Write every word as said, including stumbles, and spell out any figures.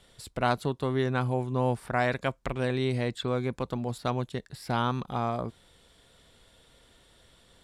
s prácou to vie na hovno, frajerka v prdeli, hej, človek je potom o samote sám a